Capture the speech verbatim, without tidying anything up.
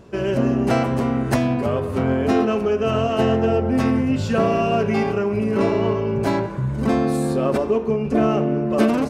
Café en la humedad, billar y reunión, sábado con trampas,